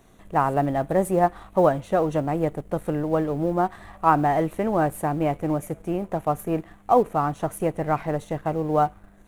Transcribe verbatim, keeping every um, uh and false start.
لعل من أبرزها هو إنشاء جمعية الطفل والأمومة عام ألف وتسعمائة وستين. تفاصيل أوفى عن شخصية الراحل الشيخ لولو